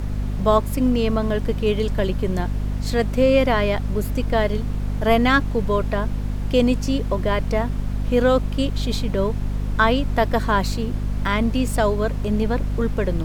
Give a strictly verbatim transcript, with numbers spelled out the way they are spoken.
Boxing നിയമങ്ങൾക്ക് കീഴിൽ കളിക്കുന്ന ശ്രദ്ധേയരായ ഗുസ്തിക്കാരിൽ റെനാ Kubota, Kenichi Ogata, Hiroki Shishido, I Takahashi, Andy Souwer എന്നിവർ ഉൾപ്പെടുന്നു.